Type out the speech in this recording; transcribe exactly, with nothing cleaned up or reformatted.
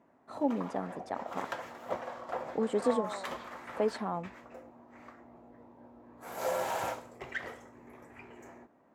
后面这样子讲话，我觉得这种是非常